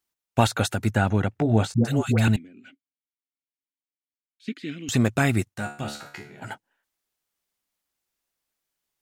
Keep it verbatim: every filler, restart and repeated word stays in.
Paskasta pitää voida puhua sen oikean nimellä. Siksi halusimme päivittää paskakirjan.